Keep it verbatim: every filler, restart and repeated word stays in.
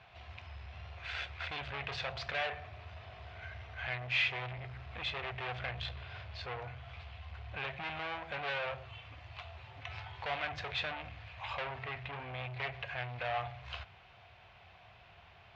feel free to subscribe and share it, share it to your friends. So let me know in the comment section how did you make it, and uh,